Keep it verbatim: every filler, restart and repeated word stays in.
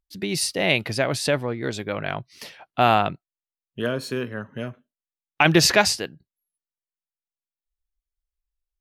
to be staying, because that was several years ago now. Um, yeah, I see it here. Yeah. I'm disgusted.